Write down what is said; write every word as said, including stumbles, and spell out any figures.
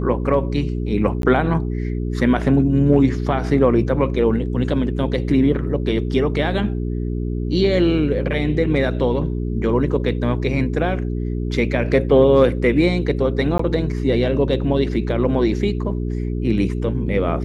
los croquis y los planos, se me hace muy, muy fácil ahorita porque uni- únicamente tengo que escribir lo que yo quiero que hagan y el render me da todo. Yo lo único que tengo que es entrar, checar que todo esté bien, que todo esté en orden. Si hay algo que hay que modificar, lo modifico y listo, me va